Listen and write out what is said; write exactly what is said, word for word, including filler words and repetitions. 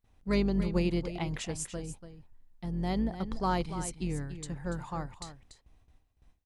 Raymond, Raymond waited, waited anxiously, anxiously, and then, then applied his ear to her heart. heart.